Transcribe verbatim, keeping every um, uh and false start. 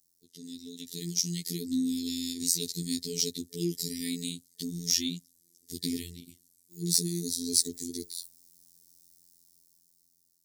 Tu mať ľudí, ktorí možno nekradnú, ale výsledkom je to, že tu pol krajiny túži po týraní. Oni sa majú na to zaskopovať.